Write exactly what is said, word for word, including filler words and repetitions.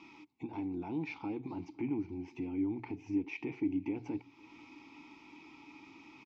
In einem langen Schreiben ans Bildungsministerium kritisiert Steffi die derzeit